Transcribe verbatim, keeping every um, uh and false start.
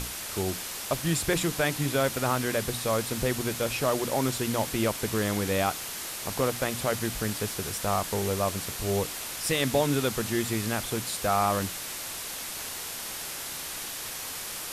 Cool. A few special thank yous though for the one hundred episodes. Some people that the show would honestly not be off the ground without. I've got to thank Tofu Princess at the start for all their love and support. Sam Bonza, the producer, he's an absolute star. And